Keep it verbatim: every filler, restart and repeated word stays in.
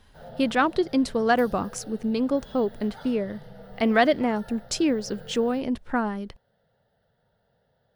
He had dropped it into a letterbox with mingled hope and fear, and read it now through tears of joy and pride.